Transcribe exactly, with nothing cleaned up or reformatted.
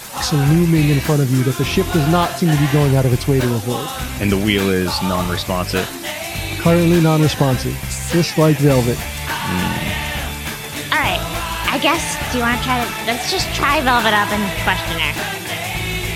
looming in front of you that the ship does not seem to be going out of its way to avoid. And the wheel is non-responsive. Currently non-responsive, just like Velvet. Mm. All right, I guess. Do you want to try to? Let's just try Velvet up and question her.